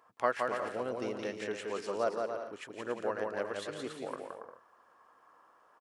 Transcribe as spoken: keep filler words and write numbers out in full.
Parchment on one of the indentures was a letter, which Winterborn had never seen before.